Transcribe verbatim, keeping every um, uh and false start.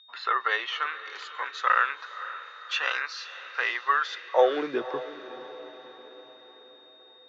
Observation is concerned, chance favors only the